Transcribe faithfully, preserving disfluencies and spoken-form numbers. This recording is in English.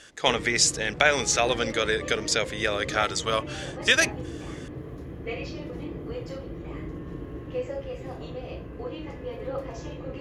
Connor Vest, and Balin Sullivan got a, got himself a yellow card as well. Do you think?